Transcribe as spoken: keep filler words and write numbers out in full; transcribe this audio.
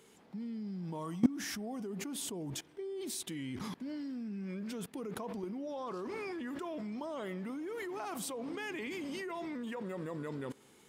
Mmm, are you sure they're just so tasty? Mmm, just put a couple in water. Mmm, you don't mind, do you? You have so many. Yum, yum, yum, yum, yum, yum.